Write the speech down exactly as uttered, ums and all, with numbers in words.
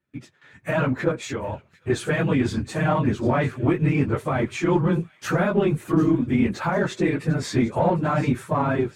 Adam Cutshaw. His family is in town, his wife Whitney and their five children, traveling through the entire state of Tennessee, all ninety-five